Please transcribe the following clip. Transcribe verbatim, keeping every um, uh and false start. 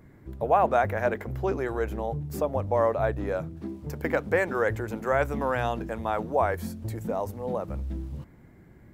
A while back I had a completely original, somewhat borrowed idea to pick up band directors and drive them around in my wife's two thousand eleven.